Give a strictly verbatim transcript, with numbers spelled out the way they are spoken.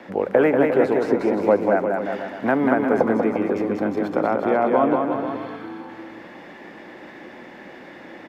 Elég neki az oxigén, vagy nem. Nem ment ez mindig így az intenzív terápiában.